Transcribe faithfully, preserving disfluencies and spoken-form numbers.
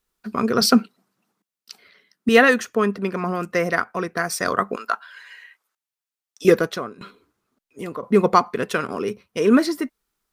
vankilassa. Vielä yksi pointti, minkä mä haluan tehdä, oli tämä seurakunta, jota John, jonka, jonka pappina John oli. Ja ilmeisesti